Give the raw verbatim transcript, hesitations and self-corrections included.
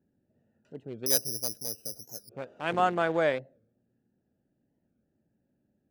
which means we got to take a bunch more stuff apart. But I'm on my way.